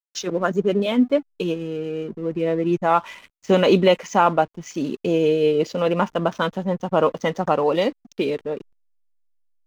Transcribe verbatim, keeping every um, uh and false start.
conoscevo quasi per niente e devo dire la verità, sono i Black Sabbath sì, e sono rimasta abbastanza senza paro senza parole per